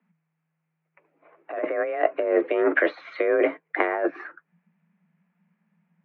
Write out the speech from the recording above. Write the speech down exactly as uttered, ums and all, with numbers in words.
Pedophilia is being pursued as